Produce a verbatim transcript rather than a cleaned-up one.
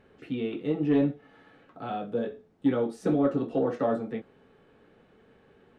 P A engine uh, that, you know, similar to the Polar Stars and things.